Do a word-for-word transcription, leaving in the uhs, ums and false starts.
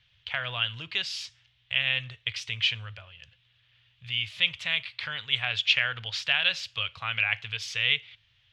Caroline Lucas, and Extinction Rebellion. The think tank currently has charitable status, but climate activists say